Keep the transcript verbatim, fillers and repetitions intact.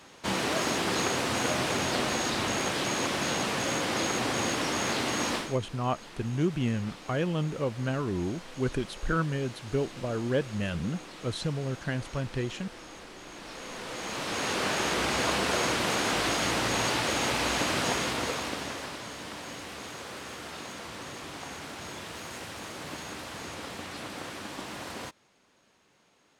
Was not the Nubian island of Meru, with its pyramids built by red men, a similar transplantation?